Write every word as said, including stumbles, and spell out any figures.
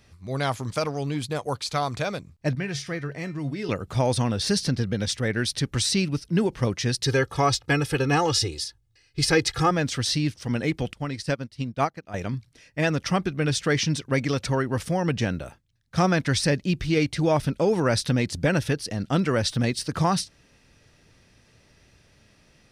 More now from Federal News Network's Tom Temin. Administrator Andrew Wheeler calls on assistant administrators to proceed with new approaches to their cost-benefit analyses. He cites comments received from an April twenty seventeen docket item and the Trump administration's regulatory reform agenda. Commenter said E P A too often overestimates benefits and underestimates the cost.